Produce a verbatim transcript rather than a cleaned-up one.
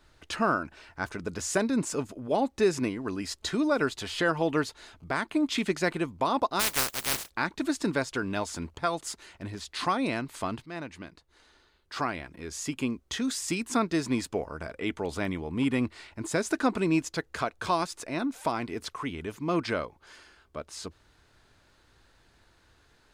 turn after the descendants of Walt Disney released two letters to shareholders backing Chief Executive Bob Iger against activist investor Nelson Peltz and his Trian Fund Management. Trian is seeking two seats on Disney's board at April's annual meeting and says the company needs to cut costs and find its creative mojo. But